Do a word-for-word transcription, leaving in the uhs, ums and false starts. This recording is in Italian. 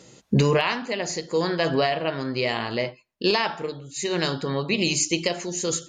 Durante la Seconda Guerra Mondiale la produzione automobilistica fu sospesa.